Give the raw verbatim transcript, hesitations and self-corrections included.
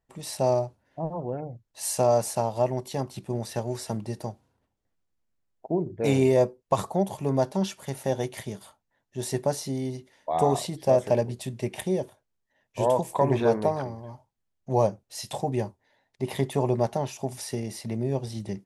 plus ça, Ah ouais, ça, ça ralentit un petit peu mon cerveau, ça me détend. cool. Ben, Et euh, par contre, le matin, je préfère écrire. Je sais pas si toi waouh, aussi, tu ça as, c'est cool. l'habitude d'écrire. Je Oh, trouve que comme le j'aime écrire. matin, euh, ouais, c'est trop bien. L'écriture le matin, je trouve c'est c'est les meilleures idées.